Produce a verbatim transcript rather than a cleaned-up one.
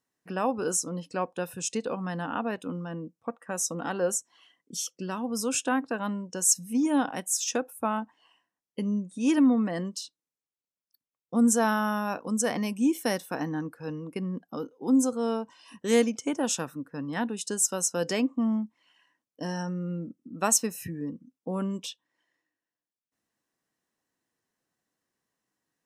Glaube es und ich glaube, dafür steht auch meine Arbeit und mein Podcast und alles. Ich glaube so stark daran, dass wir als Schöpfer in jedem Moment unser, unser Energiefeld verändern können, gen- unsere Realität erschaffen können, ja, durch das, was wir denken, ähm, was wir fühlen. Und